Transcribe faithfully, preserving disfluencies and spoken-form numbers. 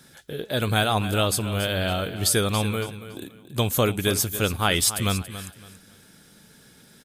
är de här andra som är vid sidan om. De förbereder sig för en heist, men